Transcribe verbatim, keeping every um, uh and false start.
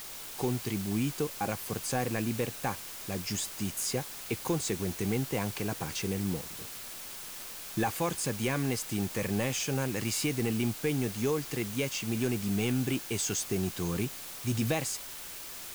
contribuito a rafforzare la libertà, la giustizia e conseguentemente anche la pace nel mondo. La forza di Amnesty International risiede nell'impegno di oltre dieci milioni di membri e sostenitori di diverse